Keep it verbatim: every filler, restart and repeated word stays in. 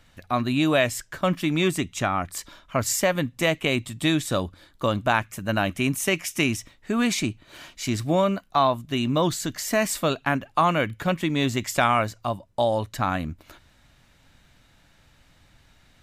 on the U S country music charts, her seventh decade to do so, going back to the nineteen sixties. Who is she? She's one of the most successful and honoured country music stars of all time.